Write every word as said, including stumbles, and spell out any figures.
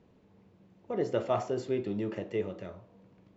what is the fastest way to New Cathay Hotel